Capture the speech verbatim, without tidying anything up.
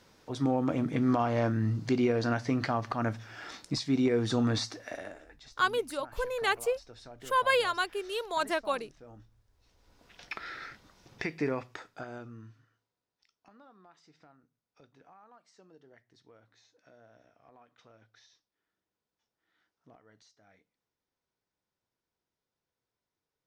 was more in, in my um, videos, and I think I've kind of this video is almost uh, just আমি যখনই নাচি সবাই আমাকে নিয়ে মজা করে picked it up um I'm not a massive fan of the, I like some of the directors' works uh, I like Clerks, I like Red State.